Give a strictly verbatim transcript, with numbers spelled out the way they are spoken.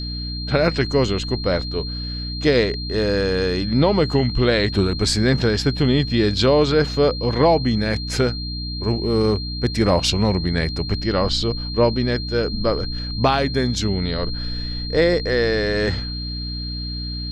Tra le altre cose ho scoperto che eh, il nome completo del presidente degli Stati Uniti è Joseph Robinette uh, Pettirosso, non Rubinetto, Pettirosso, Robinette Biden Junior E eh,